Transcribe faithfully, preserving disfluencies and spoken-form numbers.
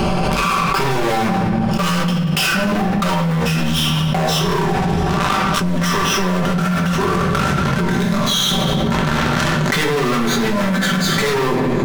Cable, I'm listening on expensive cable.